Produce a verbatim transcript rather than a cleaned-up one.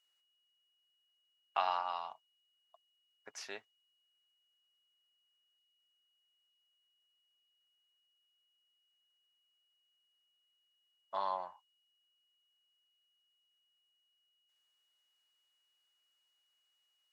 아 그치. 어.